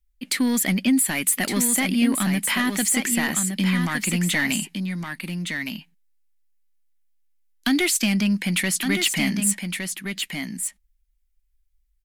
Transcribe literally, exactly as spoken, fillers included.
tools and insights that will set you on the path of success in your marketing journey. In your marketing journey. Understanding Pinterest Rich Pins. Pinterest Rich Pins.